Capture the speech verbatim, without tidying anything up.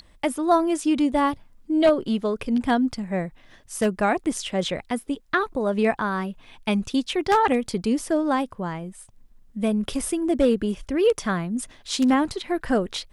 As long as you do that, no evil can come to her. So guard this treasure as the apple of your eye, and teach your daughter to do so likewise." Then, kissing the baby three times, she mounted her coach